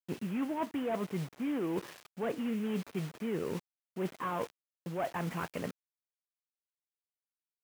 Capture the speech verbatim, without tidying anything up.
You won't be able to do what you need to do without what I'm talking about.